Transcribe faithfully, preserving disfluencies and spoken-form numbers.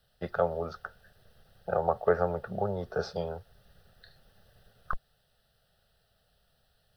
fica a música. É uma coisa muito bonita, assim.